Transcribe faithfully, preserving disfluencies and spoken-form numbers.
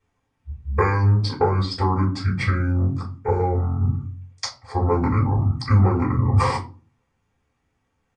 And I started teaching um, from my living room, in my living room.